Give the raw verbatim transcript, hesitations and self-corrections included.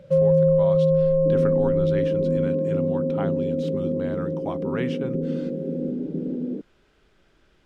forth across different organizations in a, in a more timely and smooth manner in cooperation.